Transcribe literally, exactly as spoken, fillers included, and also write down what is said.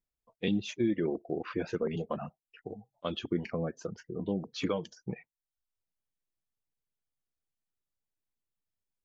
練習量をこう増やせばいいのかなってこう安直に考えてたんですけど、どうも違うんですね。